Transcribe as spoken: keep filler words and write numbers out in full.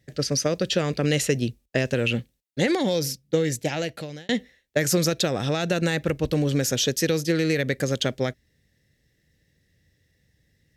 Tak to som sa otočila, on tam nesedí. A ja teda, že nemohol dojsť ďaleko, ne? Tak som začala hľadať najprv, potom už sme sa všetci rozdelili, Rebeka začala plakať.